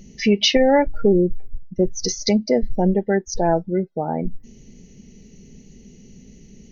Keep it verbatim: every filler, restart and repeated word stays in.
Futura Coupe, with its distinctive Thunderbird-styled roofline,